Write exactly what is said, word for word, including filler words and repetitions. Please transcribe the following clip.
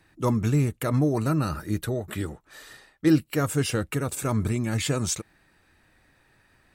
De bleka målarna i Tokyo, vilka försöker att frambringa känslan